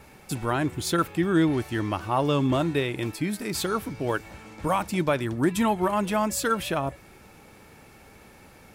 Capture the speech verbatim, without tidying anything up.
This is Brian from Surf Guru with your Mahalo Monday and Tuesday Surf Report, brought to you by the original Ron Jon Surf Shop